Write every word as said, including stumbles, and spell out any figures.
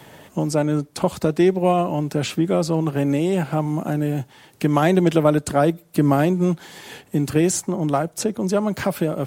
Und seine Tochter Deborah und der Schwiegersohn René haben eine Gemeinde, mittlerweile drei Gemeinden in Dresden und Leipzig. Und sie haben einen Kaffee eröffnet.